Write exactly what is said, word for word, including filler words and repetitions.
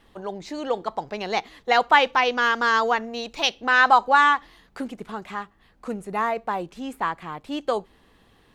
ลงชื่อลงกระป๋องไปงั้นแหละแล้วไปไปมามาวันนี้เทคมาบอกว่าคุณกิติพรคะคุณจะได้ไปที่สาขาที่โต